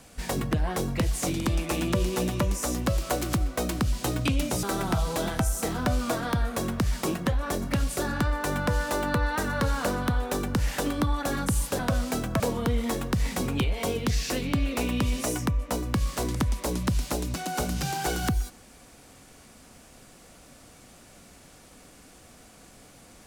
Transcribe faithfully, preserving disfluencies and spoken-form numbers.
Докатились и снова сама до конца, но раз с тобой не решились.